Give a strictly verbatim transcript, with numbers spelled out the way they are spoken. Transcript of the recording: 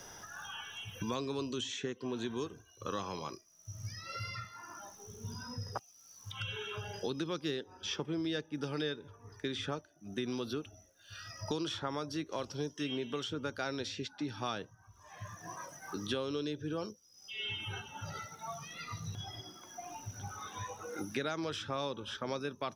বঙ্গবন্ধু শেখ মুজিবুর রহমান। উদ্দীপকে শফি মিয়া কী ধরনের কৃষক, দিনমজুর? কোন সামাজিক অর্থনৈতিক নির্ভরশীলতার কারণে সৃষ্টি হয় যৌন নিপীড়ন? গ্রাম ও শহর সমাজের